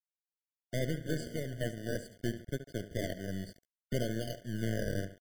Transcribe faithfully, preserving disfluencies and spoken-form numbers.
I think this film has less big picture problems, but a lot more